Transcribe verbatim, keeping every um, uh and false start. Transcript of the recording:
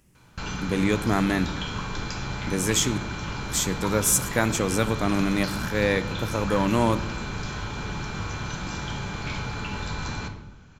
בלהיות מאמן. וזה שהוא, שאתה יודע, שחקן שעוזב אותנו נניח אחרי כל כך הרבה עונות,